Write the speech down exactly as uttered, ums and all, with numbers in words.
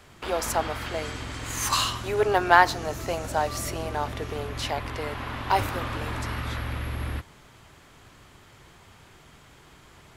Your summer fling. You wouldn't imagine the things I've seen after being checked in. I feel bloated.